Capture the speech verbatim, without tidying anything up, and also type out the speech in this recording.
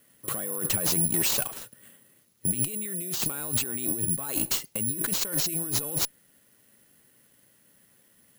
prioritizing yourself. Begin your new smile journey with Byte, and you can start seeing results